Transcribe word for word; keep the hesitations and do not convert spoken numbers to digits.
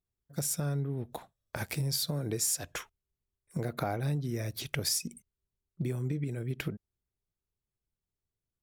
Akasanduuko ak'ensonda essatu nga ka langi ya kitosi. Byombi bino bitudde